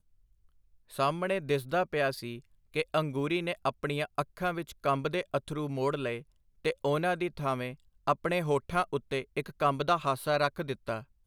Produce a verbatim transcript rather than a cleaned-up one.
ਸਾਹਮਣੇ ਦਿਸਦਾ ਪਿਆ ਸੀ ਕਿ ਅੰਗੂਰੀ ਨੇ ਆਪਣੀਆਂ ਅੱਖਾਂ ਵਿਚ ਕੰਬਦੇ ਅੱਥਰੂ ਮੋੜ ਲਏ, ਤੇ ਉਹਨਾਂ ਦੀ ਥਾਵੇਂ ਆਪਣੇ ਹੋਠਾਂ ਉੱਤੇ ਇਕ ਕੰਬਦਾ ਹਾਸਾ ਰੱਖ ਦਿੱਤਾ.